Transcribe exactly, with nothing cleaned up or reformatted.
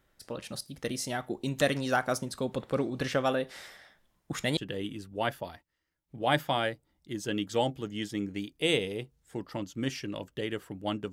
společností, který si nějakou interní zákaznickou podporu udržovali, už není. Today is Wi-Fi. Wi-Fi is an example of using the air for transmission of data from one device